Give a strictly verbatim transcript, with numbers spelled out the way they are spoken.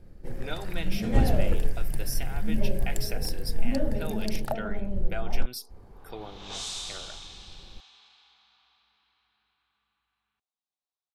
No mention was made of the savage excesses and pillage during Belgium's colonial era.